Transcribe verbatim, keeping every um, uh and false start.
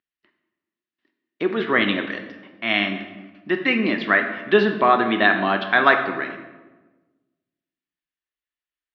It was raining a bit, and the thing is, right, it doesn't bother me that much. I like the rain.